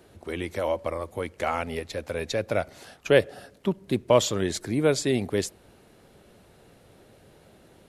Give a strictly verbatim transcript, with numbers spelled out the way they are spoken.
quelli che operano coi cani, eccetera, eccetera. Cioè tutti possono iscriversi in questi